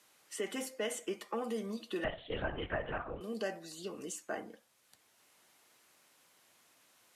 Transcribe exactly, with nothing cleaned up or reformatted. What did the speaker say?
Cette espèce est endémique de la Sierra Nevada en Andalousie en Espagne.